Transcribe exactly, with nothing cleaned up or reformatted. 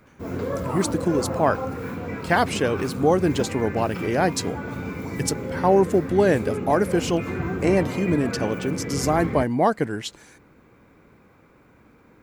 Here's the coolest part. Capsho is more than just a robotic A I tool. It's a powerful blend of artificial and human intelligence designed by marketers